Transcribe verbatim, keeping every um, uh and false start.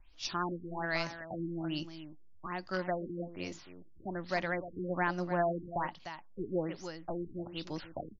China virus only aggravated this kind of rhetoric around the world that it was Asian people's fault.